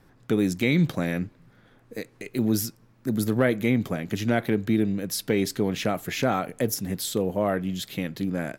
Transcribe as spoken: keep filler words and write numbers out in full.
Billy's game plan, it, it was it was the right game plan because you're not going to beat him at space going shot for shot. Edson hits so hard, you just can't do that.